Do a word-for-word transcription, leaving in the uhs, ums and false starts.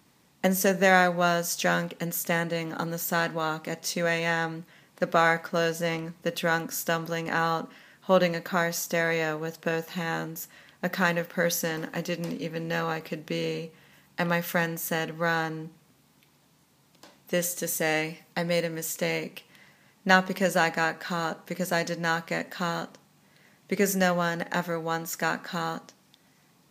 And so there I was, drunk and standing on the sidewalk at two a.m., the bar closing, the drunk stumbling out, holding a car stereo with both hands, a kind of person I didn't even know I could be, and my friend said, "Run." This to say, I made a mistake, not because I got caught, because I did not get caught, because no one ever once got caught.